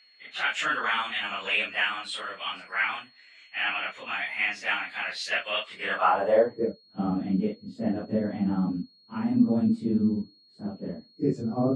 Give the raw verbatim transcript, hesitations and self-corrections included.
So I turned around and I'm going to lay him down sort of on the ground. And I'm going to put my hands down and kind of step up to get up out of there. Yeah. Um, and get stand up there. And um, I am going to stop there. It's an